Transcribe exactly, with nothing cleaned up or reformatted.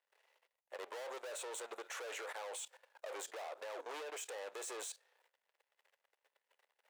And he brought the vessels into the treasure house of his God. Now, we understand this is